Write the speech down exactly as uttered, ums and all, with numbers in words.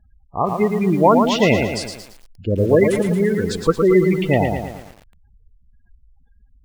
I'll give you one chance. Get away from here as quickly as you can.